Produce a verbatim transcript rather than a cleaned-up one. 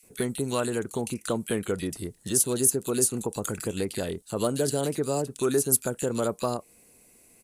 Painting वाले लड़कों की कंप्लेंट कर दी थी, जिस वजह से पुलिस उनको पकड़ कर लेके आई। अब अंदर जाने के बाद पुलिस इंस्पेक्टर मरप्पा